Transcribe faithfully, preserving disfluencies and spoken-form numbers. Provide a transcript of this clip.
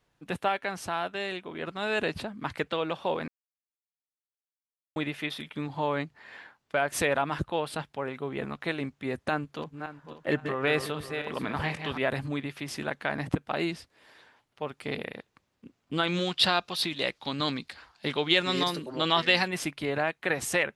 gente estaba cansada del gobierno de derecha, más que todos los jóvenes. Muy difícil que un joven pueda acceder a más cosas por el gobierno que le impide tanto el progreso. Por lo menos estudiar es muy difícil acá en este país porque no hay mucha posibilidad económica. El gobierno Y no, esto como no nos que, deja ni siquiera crecer